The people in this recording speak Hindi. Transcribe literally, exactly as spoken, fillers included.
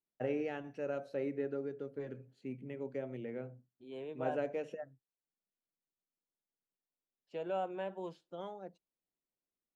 अरे ये आंसर आप सही दे दोगे तो फिर सीखने को क्या मिलेगा? ये भी बात। मजा कैसे? चलो अब मैं पूछता हूँ। अच्छा,